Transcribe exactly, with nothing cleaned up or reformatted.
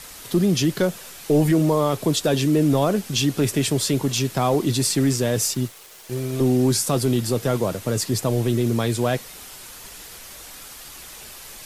tudo indica, houve uma quantidade menor de PlayStation cinco digital e de Series S nos Estados Unidos até agora. Parece que eles estavam vendendo mais o X.